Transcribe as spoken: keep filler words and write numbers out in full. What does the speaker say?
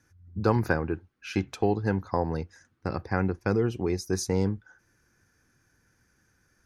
Dumbfounded, she told him calmly that a pound of feathers weighs the same